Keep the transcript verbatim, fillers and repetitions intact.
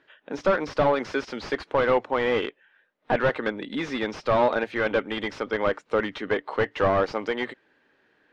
and start installing System six point oh point eight. I'd recommend the easy install, and if you end up needing something like thirty-two bit QuickDraw or something, you can